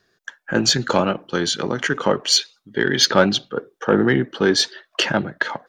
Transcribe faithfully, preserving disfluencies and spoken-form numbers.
Henson Conant plays electric harps, various kinds, but primarily plays Camac harp.